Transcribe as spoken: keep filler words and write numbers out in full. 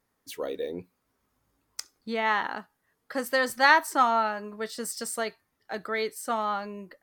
writing. Yeah, because there's that song, which is just like a great song